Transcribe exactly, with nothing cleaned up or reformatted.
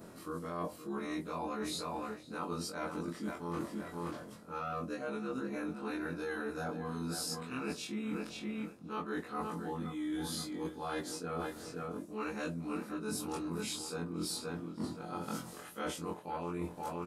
for about forty-eight dollars. That was after the coupon. coupon. Uh, they had another hand planer there that was kind of cheap, cheap, not very comfortable to use, looked like, so, so went ahead and went for this one, which said was, said was uh, professional quality. quality.